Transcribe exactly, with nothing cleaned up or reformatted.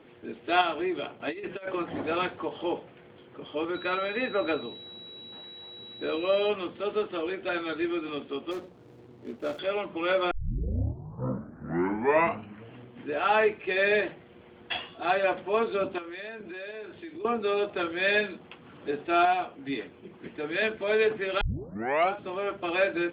está arriba. Ahí está considerado cojo. Cojo de carmelito, caso. Pero nosotros ahorita en el libro de nosotros trajeron prueba. Prueba de hay que hay apoyo también del segundo también está bien. Y también puede tirar sobre paredes